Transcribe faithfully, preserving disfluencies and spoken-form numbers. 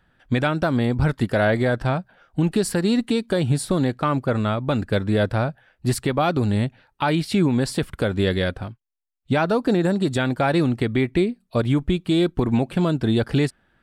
मेदांता में भर्ती कराया गया था। उनके शरीर के कई हिस्सों ने काम करना बंद कर दिया था, जिसके बाद उन्हें आईसीयू में शिफ्ट कर दिया गया था। यादव के निधन की जानकारी उनके बेटे और यूपी के पूर्व मुख्यमंत्री अखिलेश